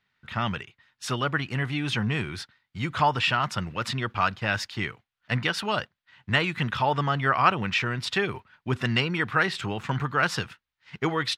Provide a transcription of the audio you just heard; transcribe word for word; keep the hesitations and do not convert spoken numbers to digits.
comedy, celebrity interviews, or news, you call the shots on what's in your podcast queue. And guess what? Now you can call them on your auto insurance too with the Name Your Price tool from Progressive. It works